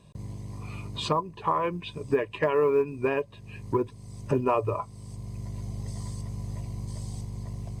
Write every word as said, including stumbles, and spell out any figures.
Sometimes their caravan met with another.